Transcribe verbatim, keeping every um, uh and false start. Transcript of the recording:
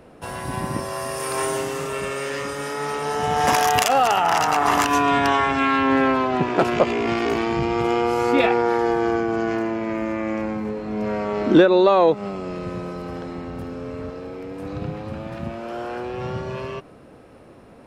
Shit. Little low.